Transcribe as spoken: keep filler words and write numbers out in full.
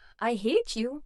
I hate you.